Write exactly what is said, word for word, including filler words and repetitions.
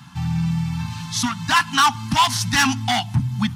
So that now puffs them up with